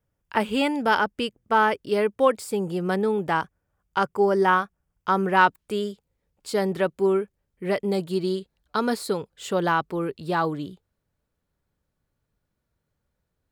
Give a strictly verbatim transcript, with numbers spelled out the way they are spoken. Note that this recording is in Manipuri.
ꯑꯍꯦꯟꯕ ꯑꯄꯤꯛꯄ ꯑꯦꯔꯄꯣꯔꯠꯁꯤꯡꯒꯤ ꯃꯅꯨꯡꯗ ꯑꯀꯣꯂꯥ, ꯑꯝꯔꯥꯚꯇꯤ, ꯆꯟꯗ꯭ꯔꯄꯨꯔ, ꯔꯠꯅꯒꯤꯔꯤ ꯑꯃꯁꯨꯡ ꯁꯣꯂꯥꯄꯨꯔ ꯌꯥꯎꯔꯤ꯫